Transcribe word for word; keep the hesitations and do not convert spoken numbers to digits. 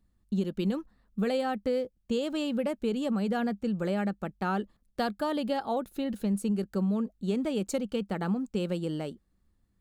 இருப்பினும், விளையாட்டு தேவையை விட பெரிய மைதானத்தில் விளையாடப்பட்டால், தற்காலிக அவுட்ஃபீல்ட் ஃபென்சிங்கிற்கு முன் எந்த எச்சரிக்கைத் தடமும் தேவையில்லை.